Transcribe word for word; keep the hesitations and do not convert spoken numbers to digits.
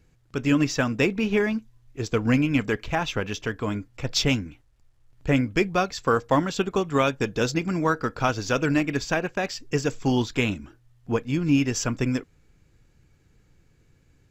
but the only sound they'd be hearing is the ringing of their cash register going ka-ching. Paying big bucks for a pharmaceutical drug that doesn't even work or causes other negative side effects is a fool's game. What you need is something that